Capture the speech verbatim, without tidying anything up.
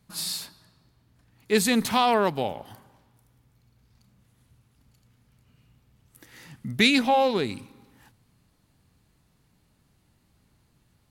is intolerable. Be holy.